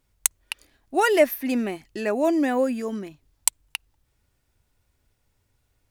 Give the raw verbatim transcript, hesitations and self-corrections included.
Wole fli me le wo nɔewo yome.